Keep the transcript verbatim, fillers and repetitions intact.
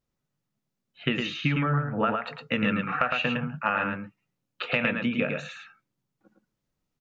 His humor left an impression on Candidias.